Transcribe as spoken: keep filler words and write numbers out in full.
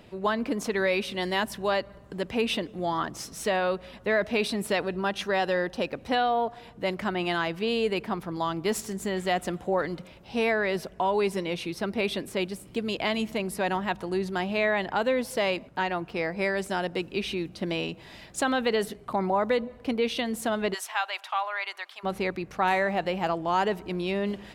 one consideration, and that's what the patient wants. So there are patients that would much rather take a pill than coming in I V. They come from long distances. That's important. Hair is always an issue. Some patients say, just give me anything so I don't have to lose my hair. And others say, I don't care. Hair is not a big issue to me. Some of it is comorbid conditions. Some of it is how they've tolerated their chemotherapy prior. Have they had a lot of immune